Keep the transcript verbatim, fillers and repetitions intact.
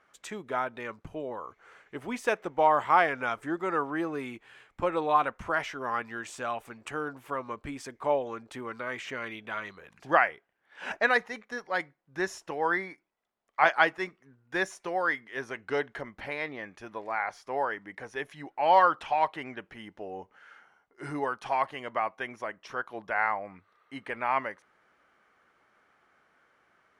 too goddamn poor. If we set the bar high enough, you're going to really put a lot of pressure on yourself and turn from a piece of coal into a nice shiny diamond. Right. And I think that, like, this story, I, I think this story is a good companion to the last story, because if you are talking to people who are talking about things like trickle-down economics,